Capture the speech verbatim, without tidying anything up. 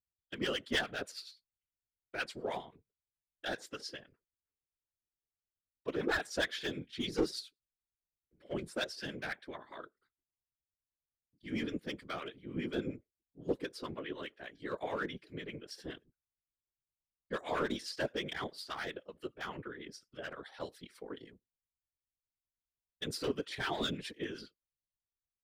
I'd be like, yeah, that's that's wrong. That's the sin. But in that section, Jesus points that sin back to our heart. You even think about it. You even look at somebody like that. You're already committing the sin. You're already stepping outside of the boundaries that are healthy for you. And so the challenge is